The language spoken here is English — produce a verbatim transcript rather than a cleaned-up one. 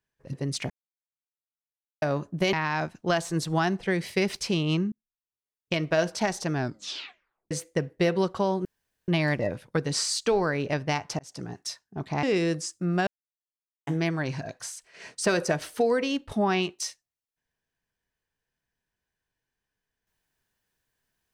of instruction. So they have lessons one through fifteen in both testaments is the biblical narrative or the story of that testament. Okay. It includes most memory hooks. So it's a forty point